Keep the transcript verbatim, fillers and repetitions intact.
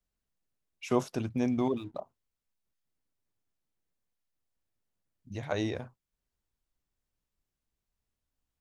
شفت الاتنين دول؟ دي حقيقة.